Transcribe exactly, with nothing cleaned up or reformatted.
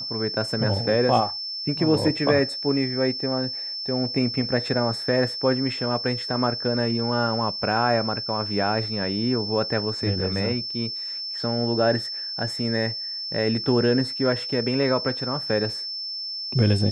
aproveitar essas minhas férias. Opa, Assim que você tiver opa. disponível aí, ter uma, ter um tempinho para tirar umas férias, pode me chamar pra gente estar marcando aí uma, uma praia, marcar uma viagem aí. Eu vou até você Beleza. também, que, que são lugares assim, né, é, litorâneos que eu acho que é bem legal para tirar uma férias. Beleza.